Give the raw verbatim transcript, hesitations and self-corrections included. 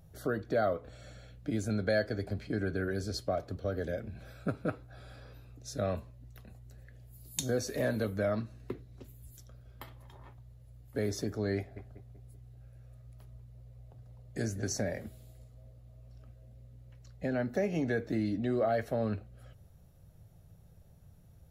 freaked out because in the back of the computer there is a spot to plug it in. So this end of them basically is the same. And I'm thinking that the new iPhone